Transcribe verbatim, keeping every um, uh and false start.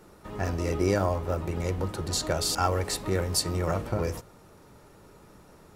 And the idea of uh, being able to discuss our experience in Europe with